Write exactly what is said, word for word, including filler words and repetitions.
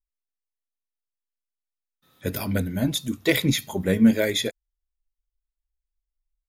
Het amendement doet technische problemen rijzen.